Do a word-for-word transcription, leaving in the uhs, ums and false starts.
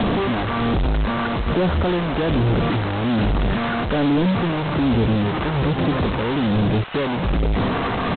Setelah kalian jadi bertahan, kalian punya sendiri harus diketahui menjadi